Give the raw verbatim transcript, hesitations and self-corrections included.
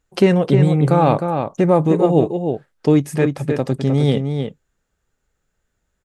系の移民がケバブをドイツで食べたときに、